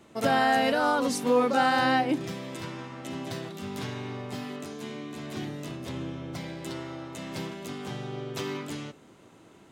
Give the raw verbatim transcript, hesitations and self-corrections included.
Altijd alles voorbij.